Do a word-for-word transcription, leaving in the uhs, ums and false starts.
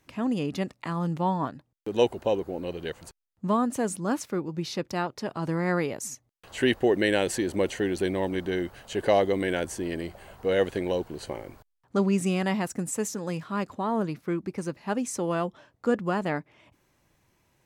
County Agent Alan Vaughn. The local public won't know the difference. Vaughn says less fruit will be shipped out to other areas. Shreveport may not see as much fruit as they normally do. Chicago may not see any, but everything local is fine. Louisiana has consistently high-quality fruit because of heavy soil, good weather,